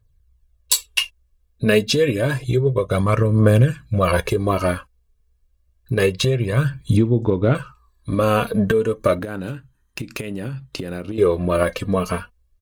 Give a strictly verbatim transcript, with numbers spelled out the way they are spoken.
Nigeria yubo goga marom mene mwaka ki mwaka. Nigeria yubo goga ma dodo pa Ghana ki Kenya tyen aryo mwaka ki mwaka.